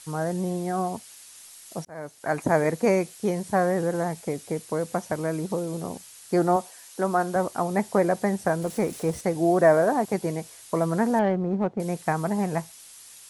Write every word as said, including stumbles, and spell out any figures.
Mamá del niño, o sea, al saber que quién sabe, ¿verdad?, qué qué puede pasarle al hijo de uno, que uno lo manda a una escuela pensando que que es segura, ¿verdad?, que tiene por lo menos la de mi hijo tiene cámaras en las